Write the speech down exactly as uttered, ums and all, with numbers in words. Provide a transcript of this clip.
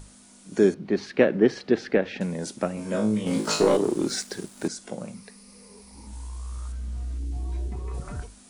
The discuss- this discussion is by no means closed at this point.